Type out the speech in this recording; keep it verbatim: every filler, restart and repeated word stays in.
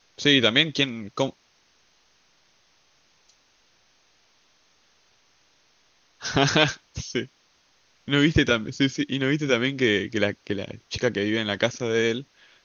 Sí, también quién, cómo- Sí. ¿No viste también? Sí, sí. Y no viste también que, que la, que la chica que vive en la casa de él